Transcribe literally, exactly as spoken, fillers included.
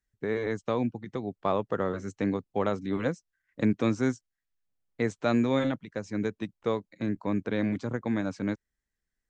He estado un poquito ocupado, pero a veces tengo horas libres. Entonces, estando en la aplicación de TikTok, encontré muchas recomendaciones